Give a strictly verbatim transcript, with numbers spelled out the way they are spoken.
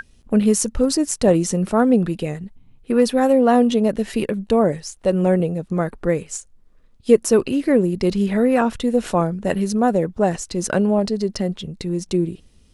When his supposed studies in farming began, he was rather lounging at the feet of Doris than learning of Mark Brace. Yet so eagerly did he hurry off to the farm that his mother blessed his unwonted attention to his duty.